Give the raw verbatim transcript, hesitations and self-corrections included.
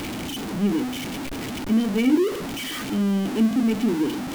give it in a very uh, informative way.